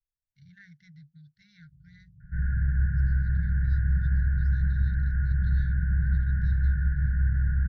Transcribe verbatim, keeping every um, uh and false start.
Et il a été déporté et après, au niveau du pays, pendant quelques années, et dès qu'il a eu l'opportunité, il est revenu.